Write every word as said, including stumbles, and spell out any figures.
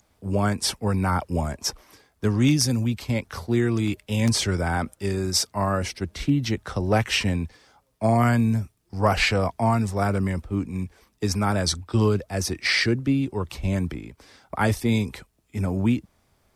once or not once? The reason we can't clearly answer that is our strategic collection on Russia, on Vladimir Putin, is not as good as it should be or can be. I think, you know, we